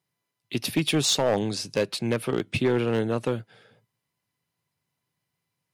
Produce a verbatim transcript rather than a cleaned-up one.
It features songs that never appeared on another